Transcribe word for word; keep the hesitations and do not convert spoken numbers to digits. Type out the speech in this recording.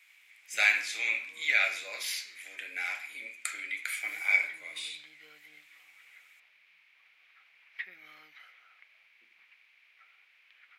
Sein Sohn Iasos wurde nach ihm König von Argos.